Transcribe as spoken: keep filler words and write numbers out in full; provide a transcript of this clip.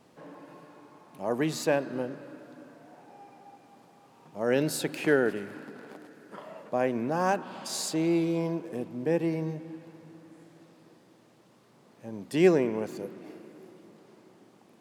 our resentment, our insecurity, by not seeing, admitting, and dealing with it.